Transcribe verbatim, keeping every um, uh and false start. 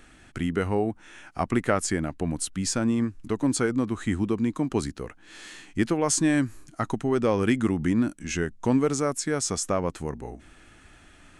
príbehov, aplikácie na pomoc s písaním, dokonca jednoduchý hudobný kompozitor. Je to vlastne, ako povedal Rick Rubin, že konverzácia sa stáva tvorbou.